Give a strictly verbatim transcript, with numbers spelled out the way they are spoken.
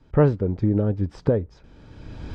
President of the United States.